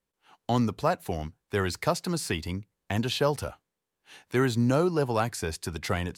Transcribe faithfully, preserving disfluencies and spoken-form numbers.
On the platform, there is customer seating and a shelter. There is no level access to the train itself.